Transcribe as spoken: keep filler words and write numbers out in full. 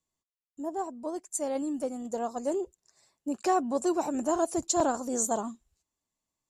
Ma d aɛebbuḍ i yettarran imdanen ddreɣlen, nekk aɛebbuḍ-iw ḥemdeɣ ad t-ččaṛeɣ d iẓra.